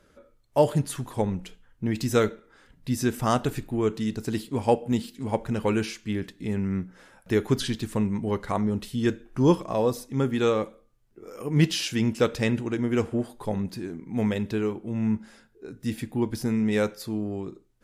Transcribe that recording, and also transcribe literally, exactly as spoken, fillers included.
auch hinzukommt, nämlich dieser diese Vaterfigur, die tatsächlich überhaupt nicht, überhaupt keine Rolle spielt in der Kurzgeschichte von Murakami und hier durchaus immer wieder mitschwingt, latent oder immer wieder hochkommt, Momente, um die Figur ein bisschen mehr zu